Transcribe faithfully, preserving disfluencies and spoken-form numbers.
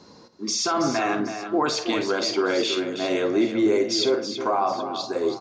In some men, foreskin restoration may alleviate certain problems they